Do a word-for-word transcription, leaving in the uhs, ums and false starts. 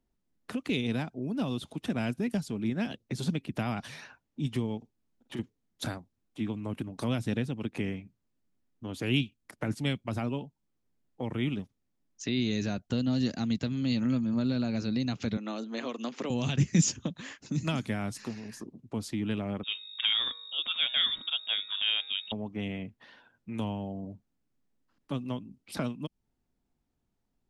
creo que era una o dos cucharadas de gasolina, eso se me quitaba. Y yo, yo, o sea, digo, no, yo nunca voy a hacer eso porque, no sé, y qué tal si me pasa algo horrible. Sí, exacto, no, yo- a mí también me dieron lo mismo lo de la gasolina, pero no, es mejor no probar eso. No, qué asco, es imposible, la verdad. Como que no, no, no, o sea, no,